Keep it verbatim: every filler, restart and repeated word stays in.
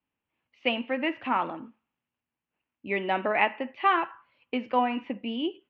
Same for this column. Your number at the top is going to be